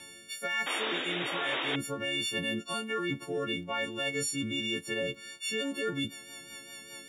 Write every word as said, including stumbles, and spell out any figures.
Information and under reporting by Legacy Media Today. Filter